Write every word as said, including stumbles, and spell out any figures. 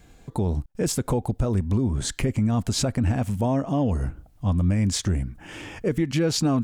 It's the Kokopelli Blues kicking off the second half of our hour on the mainstream. If you're just now